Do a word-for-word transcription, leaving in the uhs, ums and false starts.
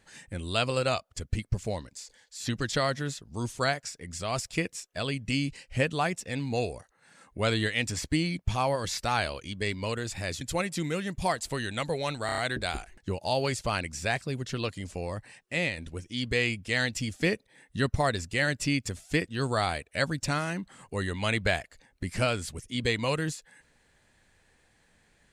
and level it up to peak performance. Superchargers, roof racks, exhaust kits, L E D headlights, and more. Whether you're into speed, power, or style, eBay Motors has twenty-two million parts for your number one ride or die. You'll always find exactly what you're looking for, and with eBay Guarantee Fit, your part is guaranteed to fit your ride every time or your money back. Because with eBay Motors,